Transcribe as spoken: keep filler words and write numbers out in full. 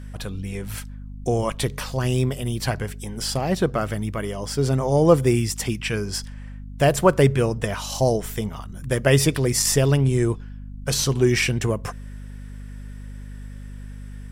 to live or to claim any type of insight above anybody else's. And all of these teachers, that's what they build their whole thing on. They're basically selling you a solution to a problem.